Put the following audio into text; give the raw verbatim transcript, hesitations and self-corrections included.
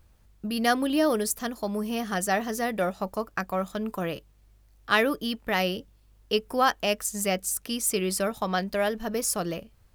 বিনামূলীয়া অনুষ্ঠানসমূহে হাজাৰ হাজাৰ দৰ্শকক আকৰ্ষণ কৰে আৰু ই প্ৰায়ে একোৱা এক্স জেট স্কি ছিৰিজৰ সমান্তৰালভাৱে চলে।